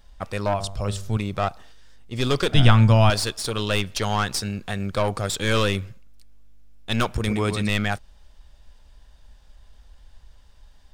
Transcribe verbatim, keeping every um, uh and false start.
up their lives post footy. But if you look at the young guys that sort of leave Giants and, and Gold Coast early, and not putting, putting words, words in their mouth.